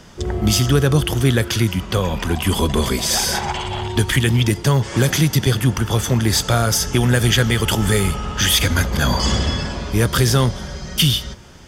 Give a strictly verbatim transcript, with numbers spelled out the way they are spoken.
Mais il doit d'abord trouver la clé du temple d'Uroboris. Depuis la nuit des temps, la clé était perdue au plus profond de l'espace et on ne l'avait jamais retrouvée jusqu'à maintenant. Et à présent, qui